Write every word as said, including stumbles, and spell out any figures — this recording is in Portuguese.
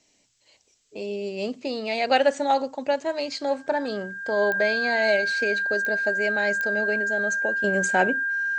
E, enfim, aí agora tá sendo algo completamente novo pra mim. Tô bem, é, cheia de coisa pra fazer, mas tô me organizando aos pouquinhos, sabe?